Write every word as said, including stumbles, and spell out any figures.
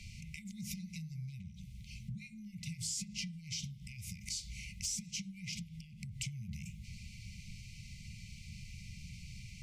Everything in the middle. We want to have situational ethics, situational opportunity.